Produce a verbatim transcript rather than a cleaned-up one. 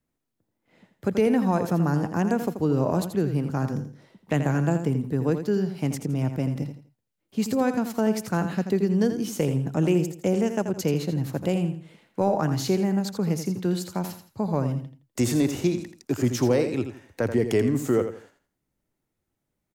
På denne høj var mange andre forbrydere også blevet henrettet, blandt andre den berygtede handskemagerbande. Historiker Frederik Strand har dykket ned i sagen og læst alle reportagerne fra dagen, hvor Anders Sjællander skulle have sin dødsstraf på højen. Det er sådan et helt ritual, der bliver gennemført.